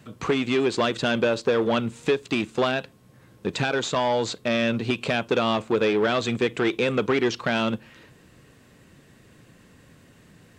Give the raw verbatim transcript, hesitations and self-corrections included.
Preview, his lifetime best there, one fifty flat. The Tattersalls, and he capped it off with a rousing victory in the Breeders' Crown.